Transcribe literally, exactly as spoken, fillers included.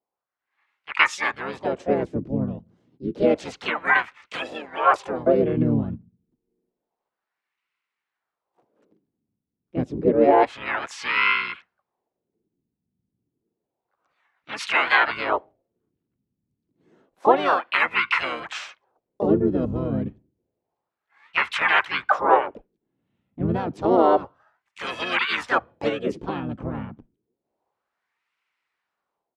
Like I said, there is no transfer portal. You can't just get rid of the whole roster and bring in a new one. Got some good reaction here. Let's see. Let's start with Abigail. Funny how every coach under the hood have turned out to be crap. And without Tom, the hood is the biggest pile of crap.